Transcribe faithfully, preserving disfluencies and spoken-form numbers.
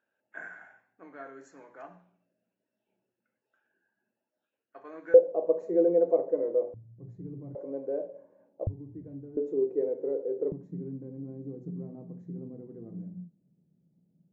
നമുക്ക് ആലോചിച്ച് നോക്കാം. അപ്പൊ നമുക്ക് ആ പക്ഷികൾ ഇങ്ങനെ പറക്കണം കേട്ടോ. പക്ഷികൾ പറക്കുന്നുണ്ട്. അപ്പൊ കുട്ടി കണ്ടത് ചോദിക്കുകയാണ്, എത്ര എത്ര പക്ഷികളുണ്ട് നിങ്ങൾ ചോദിച്ചപ്പോഴാണ് ആ പക്ഷികൾ മറുപടി പറഞ്ഞത്.